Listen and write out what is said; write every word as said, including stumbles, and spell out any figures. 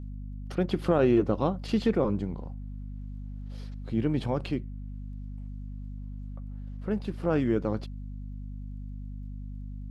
프렌치 프라이에다가 치즈를 얹은 거. 그 이름이 정확히 프렌치 프라이 위에다가